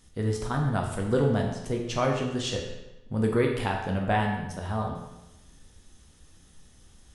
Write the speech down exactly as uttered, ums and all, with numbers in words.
It is time enough for little men to take charge of the ship when the great captain abandons the helm.